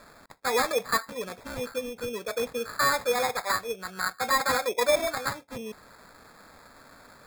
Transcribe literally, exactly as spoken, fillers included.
แต่ว่าหนูพักอยู่นะพี่จริงจริงหนูจะไปซื้อข้าวซื้ออะไรจากร้านอื่นมันมาก็ได้แต่แล้วหนูก็ไม่ได้มานั่งกิน